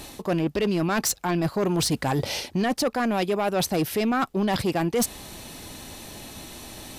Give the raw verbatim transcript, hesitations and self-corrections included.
con el premio Max al mejor musical. Nacho Cano ha llevado hasta IFEMA una gigantesca